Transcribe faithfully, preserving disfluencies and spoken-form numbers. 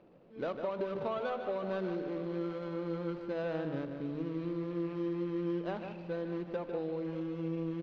لقد خلقنا الإنسان في أحسن تقويم